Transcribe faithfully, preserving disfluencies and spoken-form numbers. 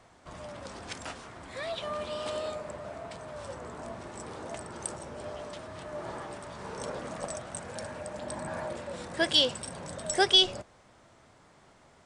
Hi, Jordan. Cookie. Cookie.